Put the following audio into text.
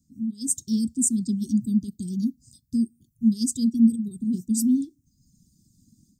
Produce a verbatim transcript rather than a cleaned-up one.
moist air के साथ जब ये इन कांटेक्ट आएगी तो मॉइस्ट एयर के अंदर वाटर वेपर्स भी हैं